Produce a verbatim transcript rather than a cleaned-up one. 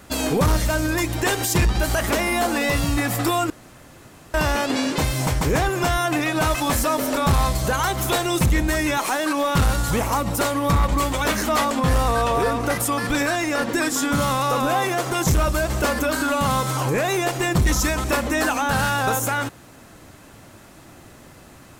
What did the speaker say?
وهخليك تمشي بتتخيل اني في كل المالي لابو صفقة دعك فانوس جنية حلوة بيحضروها بربع خمرة انت تصب هي تشرب طب هي تشرب انت تضرب هي تنتش انت تلعب بس